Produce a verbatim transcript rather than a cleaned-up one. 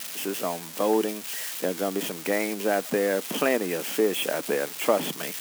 This is on boating. There are going to be some games out there, plenty of fish out there, trust me.